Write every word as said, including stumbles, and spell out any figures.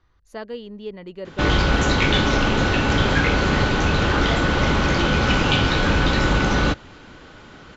சக இந்திய நடிகர்கள்